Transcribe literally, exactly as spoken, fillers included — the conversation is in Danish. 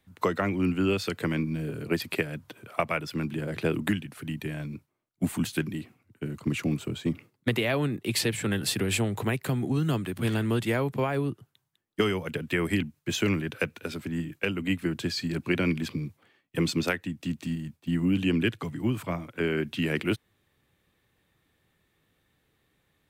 går i gang uden videre, så kan man øh, risikere, at arbejdet simpelthen bliver erklæret ugyldigt, fordi det er en ufuldstændig øh, kommission, så at sige. Men det er jo en exceptionel situation. Kunne man ikke komme udenom det på en eller anden måde? De er jo på vej ud. Jo, jo, og det er jo helt besynderligt, at, altså, fordi al logik vil jo til at sige, at britterne ligesom, jamen som sagt, de, de, de, de er ude lige om lidt, går vi ud fra. Øh, de har ikke lyst.